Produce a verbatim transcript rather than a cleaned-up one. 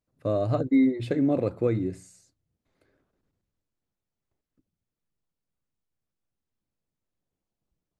فهذه شيء مرة كويس.